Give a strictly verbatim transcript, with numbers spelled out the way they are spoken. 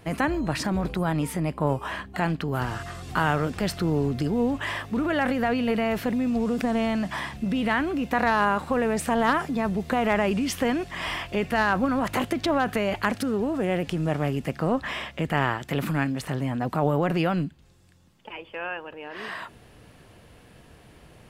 Netan Basamortuan izeneko kantua aurkeztu digu. Burubelarri dabil ere Fermin Muguruzaren biran, gitarra jole bezala, ja bukaerara iristen, eta, bueno, bat tartetxo bat hartu dugu, berarekin berba egiteko, eta telefonoaren bestaldean daukagu, eguerdion. Kaixo, eguerdion.